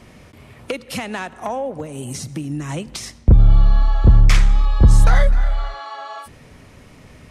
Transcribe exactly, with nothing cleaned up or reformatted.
It cannot always be night. Sir.